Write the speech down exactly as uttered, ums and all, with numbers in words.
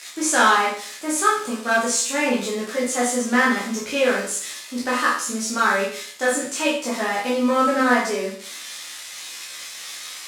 Besides, there's something rather strange in the princess's manner and appearance, and perhaps Miss Murray doesn't take to her any more than I do.